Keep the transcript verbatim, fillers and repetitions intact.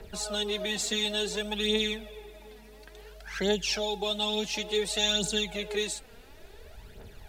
на небесі і на землі, що бо научите всі язики крестити,